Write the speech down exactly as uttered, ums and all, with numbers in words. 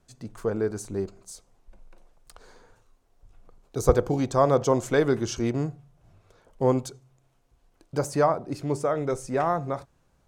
die Quelle des Lebens. Das hat der Puritaner John Flavel geschrieben. Und das Jahr, ich muss sagen, das Jahr nach